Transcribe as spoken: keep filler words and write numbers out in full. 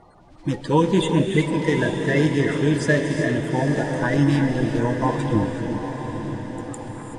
Methodisch entwickelte Lateille hier frühzeitig eine Form der teilnehmenden Beobachtung.